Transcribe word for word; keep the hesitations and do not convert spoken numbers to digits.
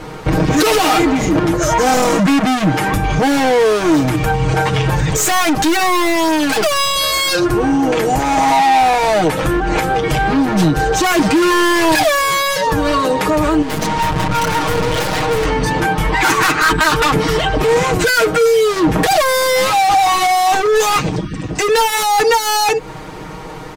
Come on! Oh, baby! Oh! Thank you! Oh! Mm. Thank you! Oh, come on! Thank you! Oh! No, no!